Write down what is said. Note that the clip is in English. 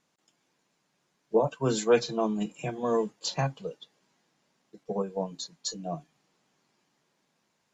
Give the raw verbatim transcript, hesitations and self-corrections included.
What was written on the emerald tablet? The boy wanted to know.